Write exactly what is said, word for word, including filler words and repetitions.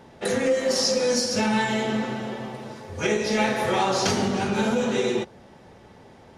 Christmas time with Jack Frost and the Hoodie.